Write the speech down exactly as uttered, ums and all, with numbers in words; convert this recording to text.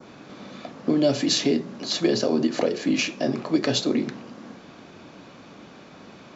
Nonya Fish Head, Sweet and Sour Deep Fried Fish and Kuih Kasturi